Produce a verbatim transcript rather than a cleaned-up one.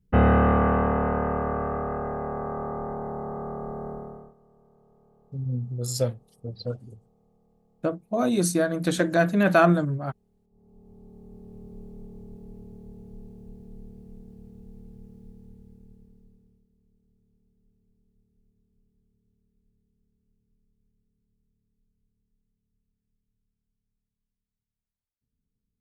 مم، بالظبط بالظبط. طب كويس، يعني انت شجعتني اتعلم.